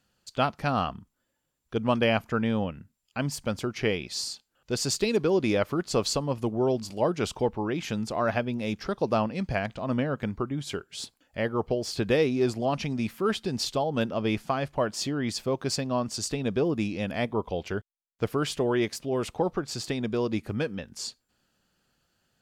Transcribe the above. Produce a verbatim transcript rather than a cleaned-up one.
dot com. Good Monday afternoon. I'm Spencer Chase. The sustainability efforts of some of the world's largest corporations are having a trickle-down impact on American producers. AgriPulse today is launching the first installment of a five-part series focusing on sustainability in agriculture. The first story explores corporate sustainability commitments.